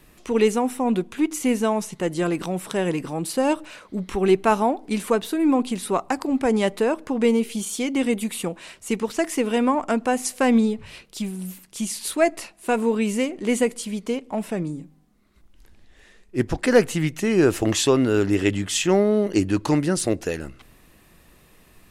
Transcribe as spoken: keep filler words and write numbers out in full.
Pour les enfants de plus de seize ans, c'est-à-dire les grands frères et les grandes sœurs, ou pour les parents, il faut absolument qu'ils soient accompagnateurs pour bénéficier des réductions. C'est pour ça que c'est vraiment un pass famille qui, qui souhaite favoriser les activités en famille. Et pour quelle activité fonctionnent les réductions et de combien sont-elles ?